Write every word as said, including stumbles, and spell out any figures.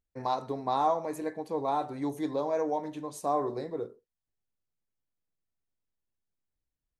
ma- do mal, mas ele é controlado. E o vilão era o Homem Dinossauro, lembra?